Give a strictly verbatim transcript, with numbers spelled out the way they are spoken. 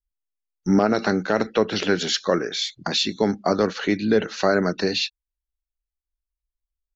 Mana tancar totes les escoles, així com Adolf Hitler fa el mateix.